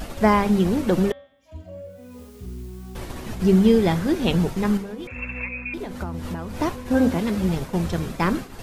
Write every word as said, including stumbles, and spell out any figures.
và những động lực dường như là hứa hẹn một năm mới là còn bão táp hơn cả năm hai không một tám.